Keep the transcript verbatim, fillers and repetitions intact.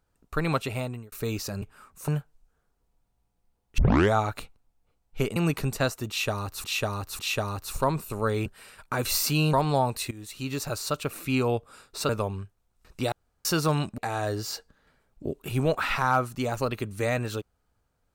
pretty much a hand in your face, and Shaq hittingly contested shots, shots, shots from three. I've seen from long twos. He just has such a feel, such rhythm. The athleticism as well, he won't have the athletic advantage like